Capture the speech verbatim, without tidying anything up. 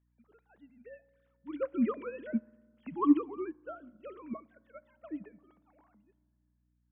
사실인데 우리 같은 경우에는 기본적으로 일단 여러 망자체가 차단이 됩니다.